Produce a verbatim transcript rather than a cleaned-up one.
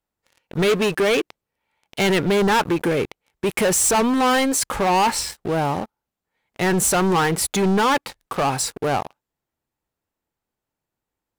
It may be great, and it may not be great, because some lines cross well, and some lines do not cross well.